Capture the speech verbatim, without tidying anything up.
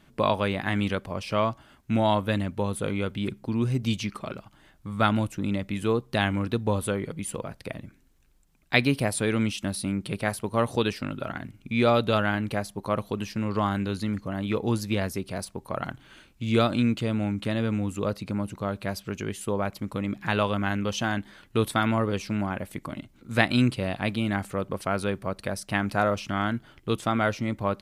با آقای امیر پاشا، معاون بازاریابی گروه دیجیکالا و ما تو این اپیزود در مورد بازاریابی صحبت کردیم. اگه کسایی رو میشناسین که کسب و کار خودشونو دارن یا دارن کسب و کار خودشونو راه اندازی میکنن یا عضوی از یک کسب و کارن یا اینکه ممکنه به موضوعاتی که ما تو کار کسب راجعش صحبت میکنیم علاقه‌مند باشن، لطفاً ما رو بهشون معرفی کنین. و اینکه اگه این افراد با فضای پادکست کمتر آشنان، لطفاً براشون این پادکست